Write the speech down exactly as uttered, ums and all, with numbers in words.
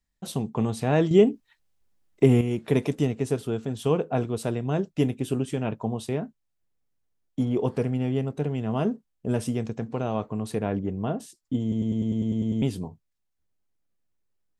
razón conoce a alguien, eh, cree que tiene que ser su defensor, algo sale mal, tiene que solucionar como sea, y o termine bien o termina mal, en la siguiente temporada va a conocer a alguien más y mismo.